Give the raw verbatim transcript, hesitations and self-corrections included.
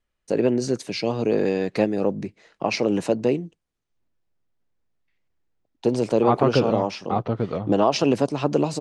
تقريبا نزلت في شهر آه، كام يا ربي، عشرة اللي فات باين. تنزل تقريبا كل اعتقد شهر اه عشرة. اعتقد اه من عشرة اللي فات لحد اللحظة